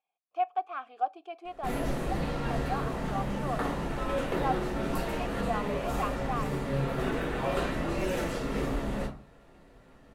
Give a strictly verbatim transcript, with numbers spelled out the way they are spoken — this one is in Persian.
طبق تحقیقاتی که توی دانشگاه ایتالیا انجام شد، احتیاج به دفتر